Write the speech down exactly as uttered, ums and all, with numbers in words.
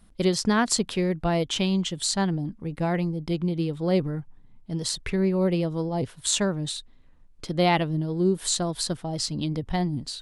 It is not secured by a change of sentiment regarding the dignity of labor and the superiority of a life of service to that of an aloof, self-sufficing independence.